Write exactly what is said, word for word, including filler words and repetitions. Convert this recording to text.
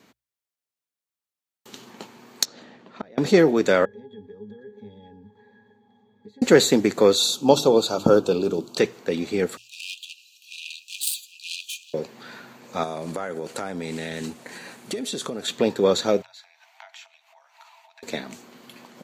Hi, I'm here with our agent builder, and it's interesting because most of us have heard the little tick that you hear from uh, variable timing, and James is going to explain to us how does it actually work with the cam.